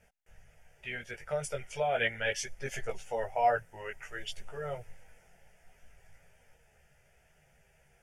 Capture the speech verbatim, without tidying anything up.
due to the constant flooding makes it difficult for hardwood trees to grow.